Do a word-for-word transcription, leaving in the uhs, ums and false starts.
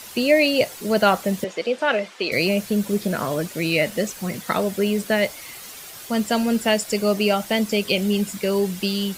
theory with authenticity, it's not a theory, I think we can all agree at this point probably, is that when someone says to go be authentic, it means go be